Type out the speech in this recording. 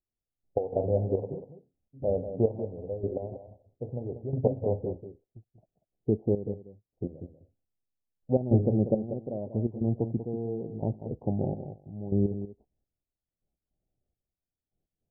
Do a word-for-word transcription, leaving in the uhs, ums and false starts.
o también yo, eh, tiempo de regla, es medio tiempo, entonces, qué chévere. Sí, sí. Bueno, en mi camino de trabajo sí son un poquito, no sé, como muy